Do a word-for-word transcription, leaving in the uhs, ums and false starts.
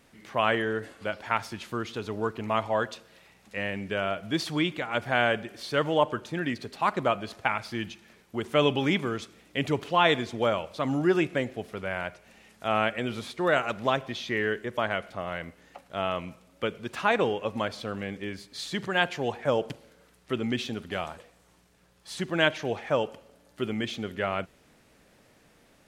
prior that passage first does a work in my heart. And uh, this week I've had several opportunities to talk about this passage with fellow believers and to apply it as well. So I'm really thankful for that. Uh, and there's a story I'd like to share if I have time. Um, but the title of my sermon is Supernatural Help for the Mission of God. Supernatural Help for the Mission of God.